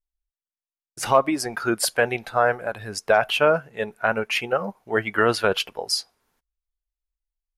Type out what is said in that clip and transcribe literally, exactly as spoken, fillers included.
His hobbies include spending time at his dacha in Anochino, where he grows vegetables.